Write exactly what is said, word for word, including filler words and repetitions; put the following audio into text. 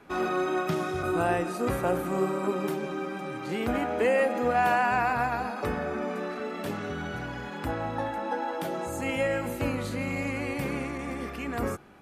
Faz o favor de me perdoar se eu fingir que não